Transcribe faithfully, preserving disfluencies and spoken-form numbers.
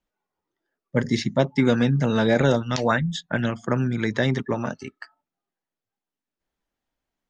Participà activament en la Guerra dels Nou Anys en el front militar i diplomàtic.